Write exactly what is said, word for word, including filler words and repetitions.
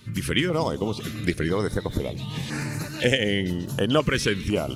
Diferido no, ¿cómo se? Diferido lo decía Cospedal. En, en no presencial.